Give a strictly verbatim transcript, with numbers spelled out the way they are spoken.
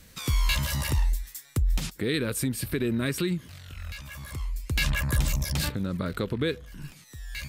Okay, that seems to fit in nicely. Turn that back up a bit.